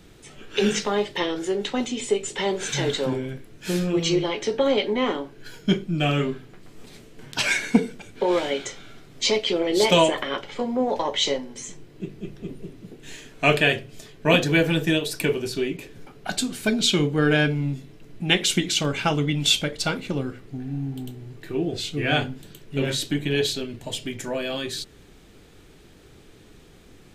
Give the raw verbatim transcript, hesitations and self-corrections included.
It's five pounds and twenty-six pence total. Yeah. Oh. Would you like to buy it now? No. All right. Check your Alexa Stop. app for more options. Okay. Right, do we have anything else to cover this week? I don't think so. We're um, next week's our Halloween Spectacular. Ooh, cool. So, yeah. Um, There'll yeah. be spookiness and possibly dry ice.